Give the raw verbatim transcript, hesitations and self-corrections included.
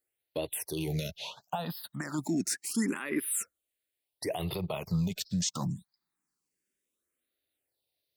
bat der Junge. Eis wäre gut, viel Eis. Die anderen beiden nickten stumm.